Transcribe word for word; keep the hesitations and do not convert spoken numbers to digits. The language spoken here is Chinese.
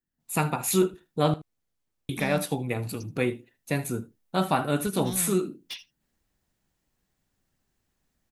上巴士，然后应该要嗯冲凉准备这样子。那反而这种嗯次